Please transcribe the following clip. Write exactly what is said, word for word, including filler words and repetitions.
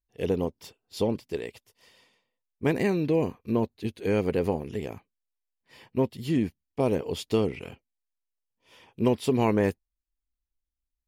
eller något sånt direkt. Men ändå något utöver det vanliga. Något djupare och större. Något som har med